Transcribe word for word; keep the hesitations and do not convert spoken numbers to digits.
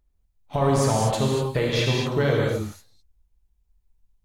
Horizontal facial growth.